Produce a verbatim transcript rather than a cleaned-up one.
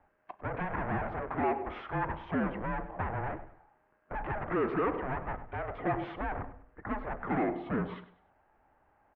Because after it, then it's all smooth, because of cool, sis.